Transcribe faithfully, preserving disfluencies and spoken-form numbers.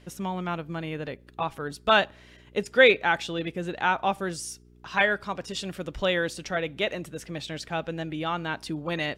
the small amount of money that it offers. But it's great, actually, because it offers higher competition for the players to try to get into this Commissioner's Cup, and then beyond that to win it.